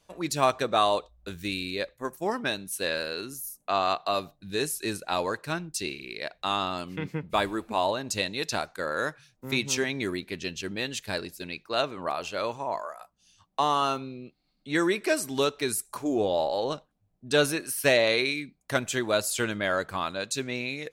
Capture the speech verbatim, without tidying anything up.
we talk about the performances uh, of This Is Our Cunty um, by RuPaul and Tanya Tucker, mm-hmm. featuring Eureka Ginger Minj, Kylie Sonique Love, and Raja O'Hara. Um, Eureka's look is cool. Does it say country western Americana to me?